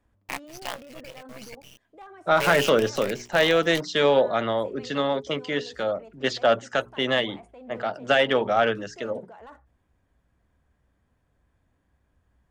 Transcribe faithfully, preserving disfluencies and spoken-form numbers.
あ、はい、そうです、そうです。太陽電池をあのうちの研究室でしか使っていないなんか材料があるんですけど、